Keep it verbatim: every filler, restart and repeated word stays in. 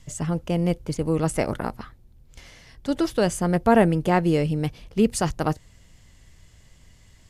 hankkeen nettisivuilla seuraavaa. Tutustuessamme paremmin kävijöihimme lipsahtavat